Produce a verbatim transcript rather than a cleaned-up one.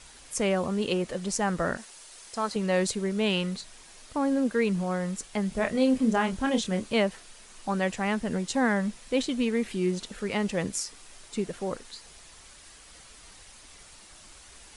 sail on the eighth of December, taunting those who remained, calling them greenhorns, and threatening condign punishment if, on their triumphant return, they should be refused free entrance to the fort.